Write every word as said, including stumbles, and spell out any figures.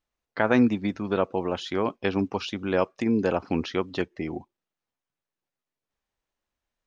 Cada individu de la població és un possible òptim de la funció objectiu.